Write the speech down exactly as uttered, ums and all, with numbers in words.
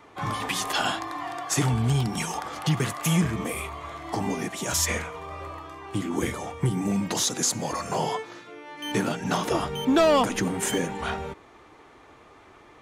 Mi vida, ser un niño, divertirme como debía ser. Y luego mi mundo se desmoronó. De la nada, ¡no! Cayó enferma.